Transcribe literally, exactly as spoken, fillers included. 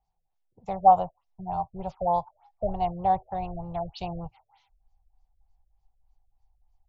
there's all this, you know, beautiful feminine nurturing and nourishing